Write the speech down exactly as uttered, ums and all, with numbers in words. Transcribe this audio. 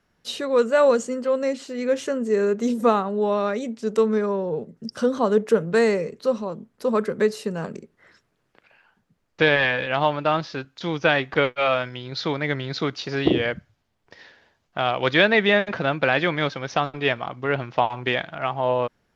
去过，在我心中那是一个圣洁的地方，我一直都没有很好的准备，做好做好准备去那里。对，然后我们当时住在一个民宿，那个民宿其实也，呃，我觉得那边可能本来就没有什么商店嘛，不是很方便。然后